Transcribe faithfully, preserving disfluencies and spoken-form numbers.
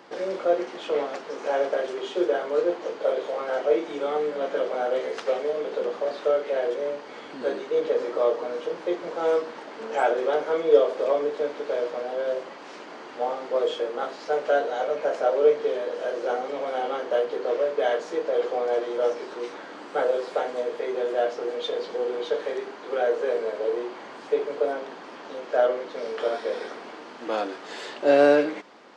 این کاری که شما در تجربه شد در مورد تاریخ هنرهای ایران و تاریخ هنرهای اسلامی هم به طور خاص کار کردیم و دیدیم کسی کار کنه، چون فکر میکنم تقریبا همین یافته ها میتونه تو تاریخ هنر ما هم باشه. مخصوصا الان تصوری که از زنان هنرمند در کتاب‌های درسی تاریخ هنر ایران که تو مدارس فن حرفه‌ای داره درس داده میشه اسپورت میشه خیلی دور از ذهنه، ولی فکر میکنم این در رو میتونه این کار خیلی. بله.